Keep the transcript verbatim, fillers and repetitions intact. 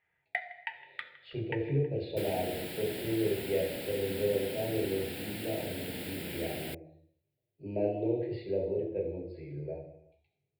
Sul profilo personale si può esprimere di essere in realtà un Mozilla o Mozilliano, ma non che si lavori per Mozilla.